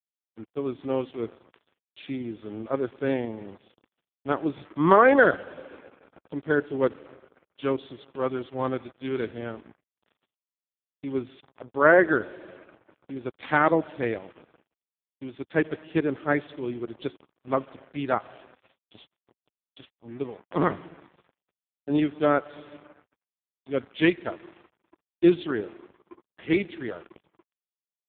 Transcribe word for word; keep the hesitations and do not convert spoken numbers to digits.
and fill his nose with cheese and other things. And that was minor compared to what Joseph's brothers wanted to do to him. He was a braggart. He was a tattletale. He was the type of kid in high school you would have just loved to beat up. Just, just a little. And you've got, you've got Jacob, Israel, patriarch.